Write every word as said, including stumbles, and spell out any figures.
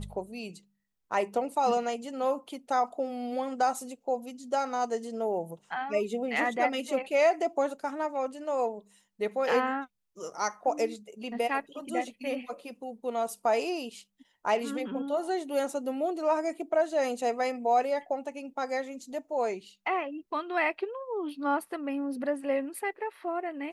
de Covid. Aí estão falando aí de novo que tá com um andaço de Covid danada de novo. Ah, Aí ju- ah, deve justamente o ser. quê? Depois do carnaval de novo. Depois eles, Ah, a co- hum, eles eu liberam sabia que todos os deve gringos ser. aqui pro, pro nosso país. Aí eles vêm com Uhum. todas as doenças do mundo e largam aqui pra gente. Aí vai embora e a conta quem paga é a gente depois. É, e quando é que nos, nós também, os brasileiros, não sai pra fora, né?